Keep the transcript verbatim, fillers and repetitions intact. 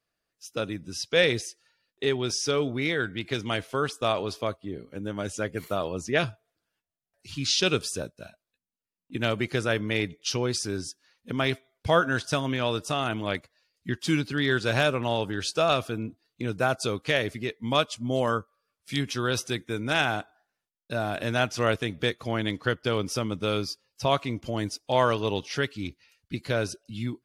studied the space, it was so weird because my first thought was, fuck you. And then my second thought was, yeah, he should have said that, you know, because I made choices. And my partner's telling me all the time, like, you're two to three years ahead on all of your stuff. And, you know, that's okay. If you get much more futuristic than that, uh, and that's where I think Bitcoin and crypto and some of those talking points are a little tricky, because you